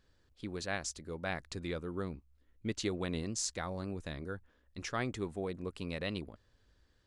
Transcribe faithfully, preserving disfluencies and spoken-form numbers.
He was asked to go back to the other room. Mitya went in, scowling with anger, and trying to avoid looking at anyone.